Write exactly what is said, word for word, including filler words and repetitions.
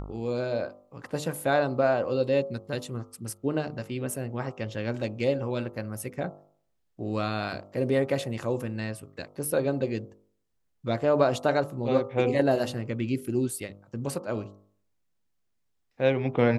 و- واكتشف فعلا بقى الأوضة ديت ما طلعتش مس- مسكونة، ده في مثلا واحد كان شغال دجال هو اللي كان ماسكها، وكان بيعمل كده عشان يخوف الناس وبتاع. قصة جامدة جدا. بعد كده بقى اشتغل في موضوع طيب حلو. الدجالة ده عشان كان بيجيب فلوس، يعني هتتبسط قوي. حلو، ممكن